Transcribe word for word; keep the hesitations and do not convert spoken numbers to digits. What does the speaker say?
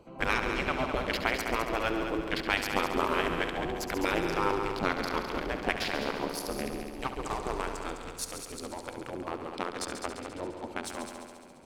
Wir laden jede Woche Gesprächspartnerinnen und Gesprächspartner ein, mit uns gemeinsam die tagesaktuelle Textstelle auszunehmen. Jochen Kaupermann tritt diese Woche in Tonbad mit Tagesinformation Professor